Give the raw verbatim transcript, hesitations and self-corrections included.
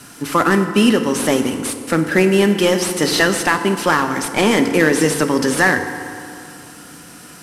For unbeatable savings, from premium gifts to show-stopping flowers and irresistible dessert.